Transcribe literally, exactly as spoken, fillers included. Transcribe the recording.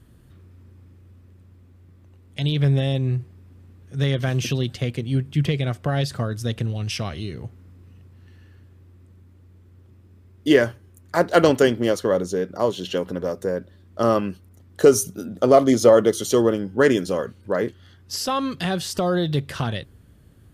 And even then, they eventually take it. You, you take enough prize cards, they can one-shot you. Yeah. I, I don't think Meowscarada is it. I was just joking about that. Um, because a lot of these Zard decks are still running Radiant Zard, right? Some have started to cut it.